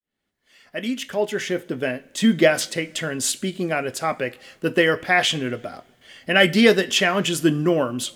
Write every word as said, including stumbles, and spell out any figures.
At each Culture Shift event, two guests take turns speaking on a topic that they are passionate about, an idea that challenges the norms